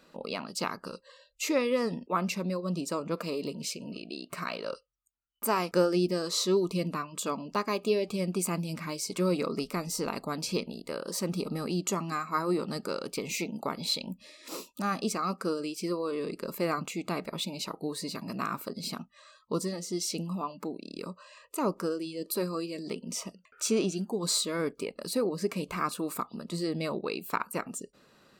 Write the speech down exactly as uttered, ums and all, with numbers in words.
某样的价格，确认完全没有问题之后，你就可以领行李离开了。在隔离的十五天当中，大概第二天第三天开始就会有离干事来关切你的身体有没有异状啊，还会有那个简讯关心。那一讲到隔离，其实我有一个非常具代表性的小故事想跟大家分享，我真的是心慌不已哦。在我隔离的最后一天凌晨，其实已经过十二点了，所以我是可以踏出房门，就是没有违法这样子。